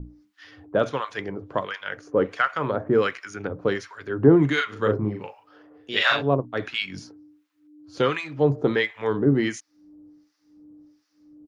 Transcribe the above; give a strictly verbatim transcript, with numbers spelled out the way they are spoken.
That's what I'm thinking is probably next. Like, Capcom, I feel like, is in that place where they're doing good with Resident Evil. Yeah. They have a lot of I Ps. Sony wants to make more movies.